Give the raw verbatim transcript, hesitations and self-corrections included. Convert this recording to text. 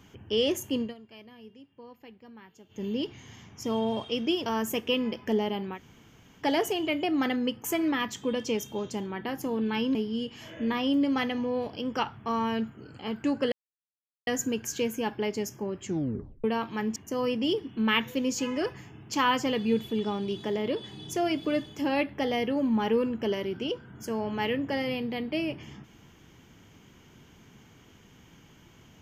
ఏ skin టోన్కైనా ఇది పర్ఫెక్ట్గా match అవుతుంది. సో ఇది సెకండ్ కలర్ అనమాట. కలర్స్ ఏంటంటే మనం మిక్స్ అండ్ మ్యాచ్ కూడా చేసుకోవచ్చు అనమాట. సో నైన్ అయ్యి నైన్ మనము ఇంకా టూ కలర్స్ మిక్స్ చేసి అప్లై చేసుకోవచ్చు కూడా మంచి. సో ఇది మ్యాట్ ఫినిషింగ్, చాలా చాలా బ్యూటిఫుల్గా ఉంది ఈ కలరు. సో ఇప్పుడు థర్డ్ కలరు మరూన్ కలర్ ఇది. సో మరూన్ కలర్ ఏంటంటే